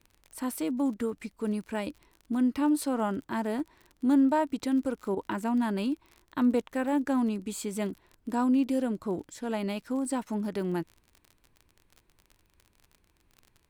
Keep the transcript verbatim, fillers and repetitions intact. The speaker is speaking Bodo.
सासे बौद्ध भिक्षुनिफ्राय मोनथाम शरण आरो मोनबा बिथोनफोरखौ आजावनानै, आम्बेडकरआ गावनि बिसिजों गावनि धोरोमखौ सोलायनायखौ जाफुंहोदोंमोन।